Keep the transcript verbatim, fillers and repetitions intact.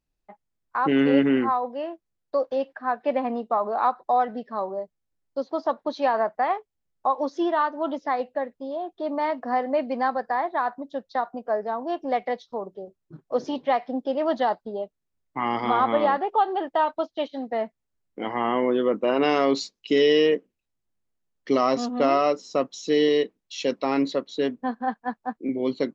आप हम्म एक हम्म खाओगे तो एक खा के रह नहीं पाओगे, आप और भी खाओगे, तो उसको सब कुछ याद आता है। और उसी रात वो डिसाइड करती है कि मैं घर में बिना बताए रात में चुपचाप निकल जाऊंगी, एक लेटर छोड़ के। उसी ट्रैकिंग के लिए वो जाती है। हाँ हाँ वहां पर हाँ। याद है कौन मिलता है आपको स्टेशन पे? हाँ मुझे बताया ना, उसके क्लास का हम्म सबसे शैतान, सबसे बोल